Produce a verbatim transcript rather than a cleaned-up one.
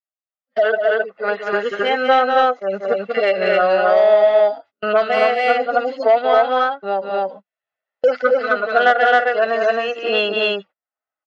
Me estás diciendo, no, que no, no me no me cómoda, como estoy con las relaciones y